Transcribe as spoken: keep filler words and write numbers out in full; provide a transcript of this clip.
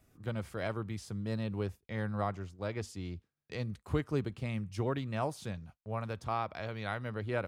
going to forever be cemented with Aaron Rodgers' legacy, and quickly became Jordy Nelson, one of the top. I mean, I remember he had